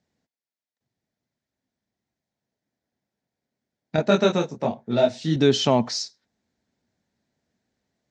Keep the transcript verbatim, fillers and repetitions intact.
Attends, attends, attends, attends. La fille de Shanks.